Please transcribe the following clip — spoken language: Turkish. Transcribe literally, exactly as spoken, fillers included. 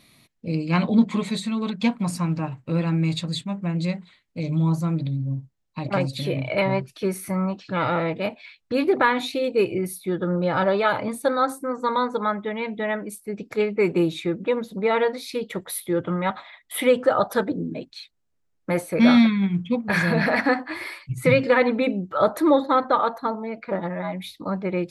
E, yani onu profesyonel olarak yapmasan da öğrenmeye çalışmak bence e, muazzam bir duygu. Herkes Ay için ki, öyle. evet kesinlikle öyle. Bir de ben şeyi de istiyordum bir ara. Ya insan aslında zaman zaman dönem dönem istedikleri de değişiyor biliyor musun? Bir arada şey çok istiyordum ya. Sürekli ata binmek mesela. Hmm, çok güzel. Sürekli hani bir atım olsa hatta at almaya karar vermiştim o derece.